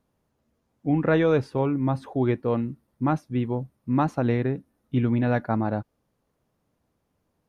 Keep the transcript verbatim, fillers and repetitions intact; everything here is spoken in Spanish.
Un rayo de sol más juguetón, más vivo, más alegre, ilumina la cámara.